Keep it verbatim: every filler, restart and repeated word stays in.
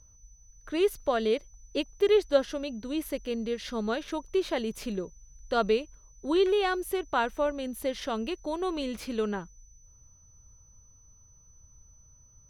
Chris পলের একতিরিশ দশমিক দুই সেকেন্ডের সময় শক্তিশালী ছিল, তবে উইলিয়ামসের পারফরম্যান্সের সঙ্গে কোনও মিল ছিল না।